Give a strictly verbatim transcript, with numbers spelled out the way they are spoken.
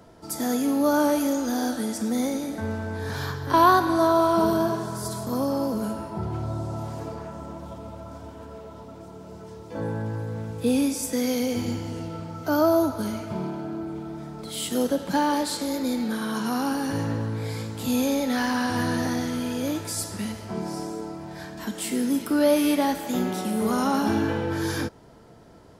Tell you what your love has meant. I'm lost for words. Is there a way to show the passion in my heart? Can I express how truly great I think you are?